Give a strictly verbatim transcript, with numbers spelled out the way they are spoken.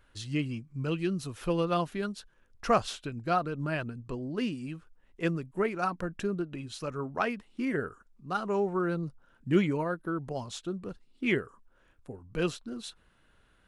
Ye millions of Philadelphians, trust in God and man and believe in the great opportunities that are right here, not over in New York or Boston, but here for business,